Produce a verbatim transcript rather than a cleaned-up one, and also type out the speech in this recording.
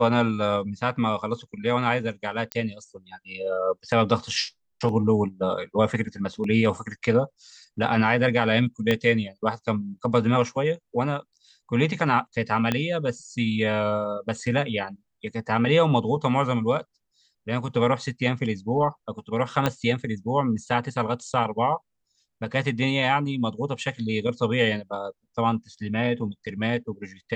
فانا ال- من ساعه ما خلصت الكليه وانا عايز ارجع لها تاني اصلا يعني، آه، بسبب ضغط الشغل وال- اللي هو فكره المسؤوليه وفكره كده. لا انا عايز ارجع لايام الكليه تاني يعني. الواحد كان مكبر دماغه شويه، وانا كليتي كان ع- كانت عمليه بس. آه، بس لا يعني، هي كانت عمليه ومضغوطه معظم الوقت، لان انا كنت بروح ست ايام في الاسبوع، كنت بروح خمس ايام في الاسبوع من الساعه تسعة لغايه الساعه أربعة. فكانت الدنيا يعني مضغوطه بشكل غير طبيعي يعني بقى، طبعا تسليمات ومترمات